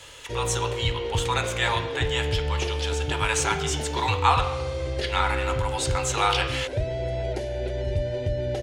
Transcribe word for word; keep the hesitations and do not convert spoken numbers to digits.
Plat se odvíjí od poslaneckého, teď je v přepočtu přes devadesát tisíc korun, ale už nárady na provoz kanceláře.